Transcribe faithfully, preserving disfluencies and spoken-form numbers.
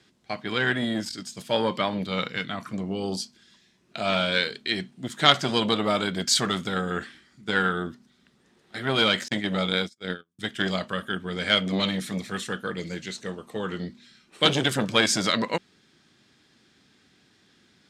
popularities. It's the follow-up album to "It Now Come the Wolves." Uh, it we've talked a little bit about it. It's sort of their their. I really like thinking about it as their victory lap record, where they had the money from the first record and they just go record in a bunch of different places. I'm